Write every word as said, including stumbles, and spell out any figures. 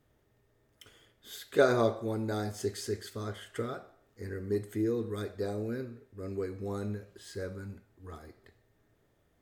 Skyhawk one nine six six Foxtrot, enter midfield, right downwind, runway one seven right.